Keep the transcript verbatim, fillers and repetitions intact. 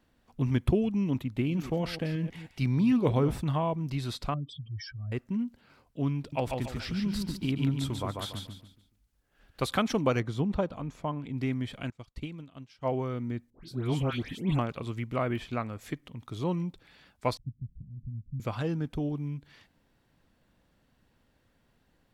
und Methoden und Ideen vorstellen, die mir geholfen haben, dieses Tal zu durchschreiten und auf den verschiedensten Ebenen zu wachsen. Das kann schon bei der Gesundheit anfangen, indem ich einfach Themen anschaue mit gesundheitlichem Inhalt. Also wie bleibe ich lange fit und gesund? Was gibt es für alternative Heilmethoden?